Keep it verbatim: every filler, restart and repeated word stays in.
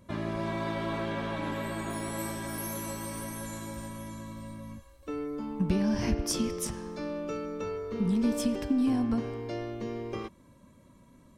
Белая птица не летит в небо,